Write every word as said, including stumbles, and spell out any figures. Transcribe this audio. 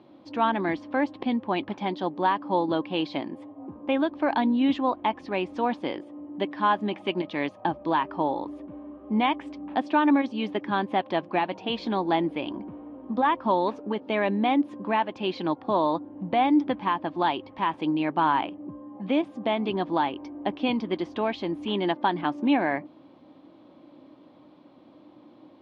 Astronomers first pinpoint potential black hole locations. They look for unusual X-ray sources, the cosmic signatures of black holes. Next, astronomers use the concept of gravitational lensing. Black holes, with their immense gravitational pull, bend the path of light passing nearby. This bending of light, akin to the distortion seen in a funhouse mirror,